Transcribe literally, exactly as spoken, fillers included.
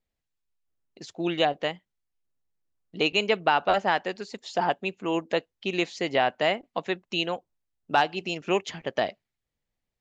School जाता है, लेकिन जब वापस आता है तो सिर्फ सातवीं फ्लोर तक की लिफ्ट से जाता है और फिर तीनों बाकी तीन फ्लोर चढ़ता है।